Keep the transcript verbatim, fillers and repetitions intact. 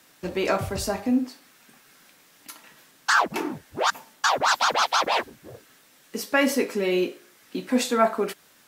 the beat off for a second. It's basically, you push the record